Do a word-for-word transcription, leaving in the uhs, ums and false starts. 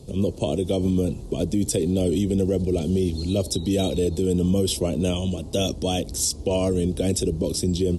I'm not part of the government, but I do take note. Even a rebel like me would love to be out there doing the most right now on my dirt bike, sparring, going to the boxing gym.